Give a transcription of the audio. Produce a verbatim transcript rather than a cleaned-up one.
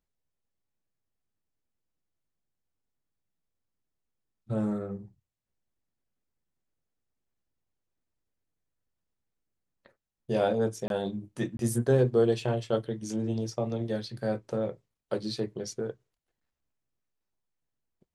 Ha. Ya evet, yani di- dizide böyle şen şakrak izlediğin insanların gerçek hayatta acı çekmesi